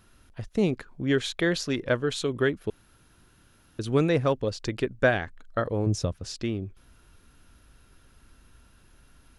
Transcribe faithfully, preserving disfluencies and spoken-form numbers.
I think we are scarcely ever so grateful as when they help us to get back our own self-esteem.